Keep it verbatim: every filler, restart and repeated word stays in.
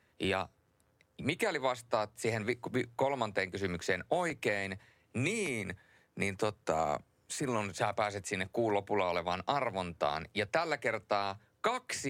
Ja mikäli vastaat siihen kolmanteen kysymykseen oikein, niin, niin tota, silloin sä pääset sinne kuun lopulla olevaan arvontaan. Ja tällä kertaa kaksi